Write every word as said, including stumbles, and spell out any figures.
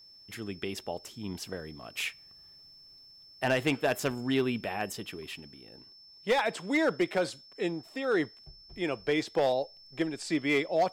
Major League Baseball teams very much. And I think that's a really bad situation to be in. Yeah, it's weird because in theory, you know, baseball, given its C B A, ought